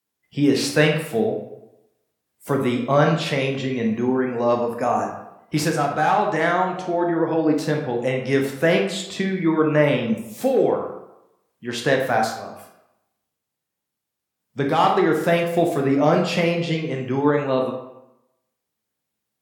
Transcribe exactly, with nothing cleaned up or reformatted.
He is thankful for the unchanging, enduring love of God. He says, I bow down toward your holy temple and give thanks to your name for your steadfast love. The godly are thankful for the unchanging, enduring love